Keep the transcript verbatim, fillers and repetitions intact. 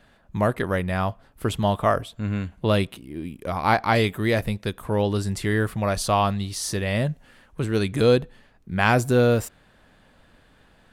market right now for small cars. Mm-hmm. Like I, I agree. I think the Corolla's interior, from what I saw in the sedan, was really good. Mazda,